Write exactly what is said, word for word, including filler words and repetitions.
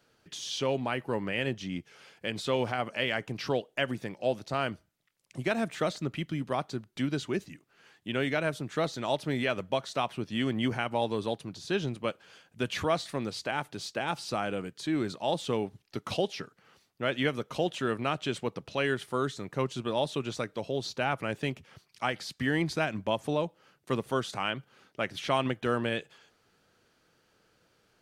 It's so micromanagey and so have, hey, I control everything all the time. You got to have trust in the people you brought to do this with you. You know, you got to have some trust, and ultimately, yeah, the buck stops with you and you have all those ultimate decisions, but the trust from the staff to staff side of it too is also the culture, right? You have the culture of not just what the players first and coaches, but also just like the whole staff. And I think I experienced that in Buffalo for the first time, like Sean McDermott,